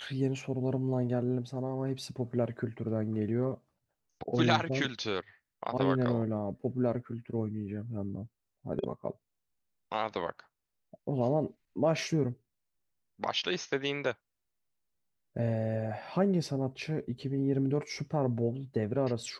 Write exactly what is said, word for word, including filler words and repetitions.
Yeni sorularımla geldim sana ama hepsi popüler kültürden geliyor. O Popüler yüzden kültür. Hadi aynen bakalım. öyle abi. Popüler kültür oynayacağım yandan. Hadi bakalım. Hadi bak. O zaman başlıyorum. Başla istediğinde. Ee, hangi sanatçı iki bin yirmi dört Super Bowl devre arası